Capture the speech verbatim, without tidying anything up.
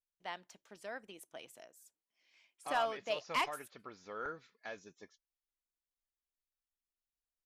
them to preserve these places. So um, it's they also ex- harder to preserve as it's. Ex-